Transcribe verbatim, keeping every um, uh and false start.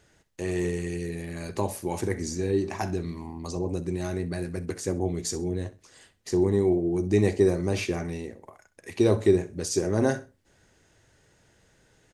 إيه، طف وقفتك ازاي لحد ما ظبطنا الدنيا يعني، بقيت بقيت بكسبهم ويكسبونا يكسبوني، والدنيا كده ماشي يعني، كده وكده بس أمانة.